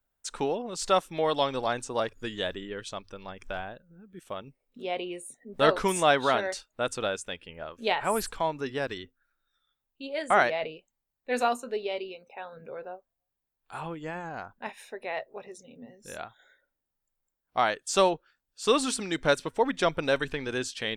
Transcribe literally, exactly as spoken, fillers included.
It's cool. Stuff more along the lines of like the Yeti or something like that. That'd be fun. Yetis. They're Kunlai Runt. Sure. That's what I was thinking of. Yes. I always call him the Yeti. He is All a right. Yeti. There's also the Yeti in Kalimdor, though. Oh, yeah. I forget what his name is. Yeah. All right. So, so those are some new pets. Before we jump into everything that is changed,